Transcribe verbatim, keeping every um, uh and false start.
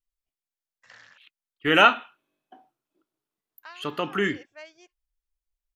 Tu es là? Je t'entends Ah, plus. j'ai failli